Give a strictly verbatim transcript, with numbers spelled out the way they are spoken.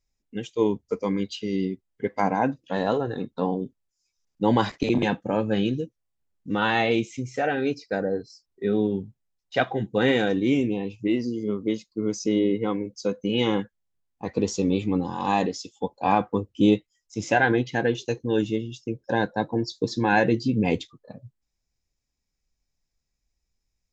não estou totalmente preparado para ela, né? Então, não marquei minha prova ainda. Mas, sinceramente, cara, eu te acompanho ali, né? Às vezes eu vejo que você realmente só tem a, a crescer mesmo na área, se focar, porque, sinceramente, a área de tecnologia a gente tem que tratar como se fosse uma área de médico, cara.